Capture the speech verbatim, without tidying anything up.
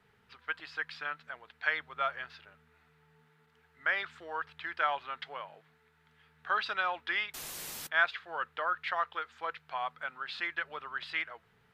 to fifty-six cents and was paid without incident. May fourth, two thousand twelve. Personnel D asked for a dark chocolate fudge pop and received it with a receipt of